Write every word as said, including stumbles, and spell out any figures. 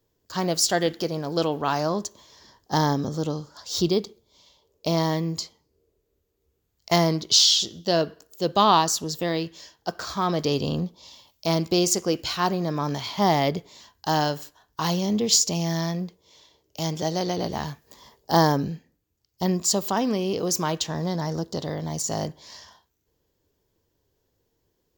kind of started getting a little riled, um, a little heated. And and sh- the the boss was very accommodating and basically patting him on the head of, I understand, and la la la la la. Um, and so finally it was my turn, and I looked at her and I said,